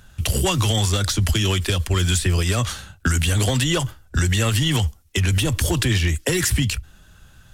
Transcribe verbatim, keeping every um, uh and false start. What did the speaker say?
Trois grands axes prioritaires pour les Deux-Sévriens, le bien grandir, le bien vivre et le bien protéger. Elle explique.